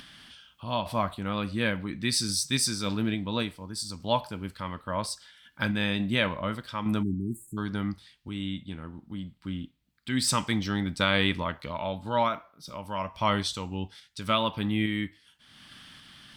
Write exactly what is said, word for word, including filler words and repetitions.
oh fuck, you know, like yeah, we, this is this is a limiting belief, or this is a block that we've come across, and then yeah, we overcome them, we move through them, we you know we we. do something during the day, like I'll write, I'll write a post, or we'll develop a new